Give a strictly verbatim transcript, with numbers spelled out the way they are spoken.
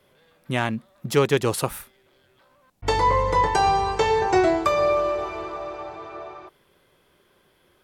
ഞാൻ ജോജോ ജോസഫ്.